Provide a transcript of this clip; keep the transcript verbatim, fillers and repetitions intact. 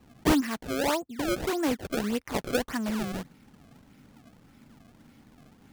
등하고 미국의 편이 거부당하는